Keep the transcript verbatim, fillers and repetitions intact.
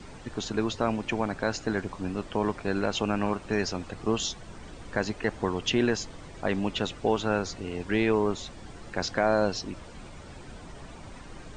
de que a usted le gustaba mucho Guanacaste, le recomiendo todo lo que es la zona norte de Santa Cruz, casi que por los chiles. Hay muchas pozas, eh, ríos, cascadas y